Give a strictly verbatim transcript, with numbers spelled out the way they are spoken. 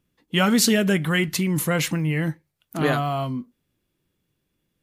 You obviously had that great team freshman year. Yeah. Um,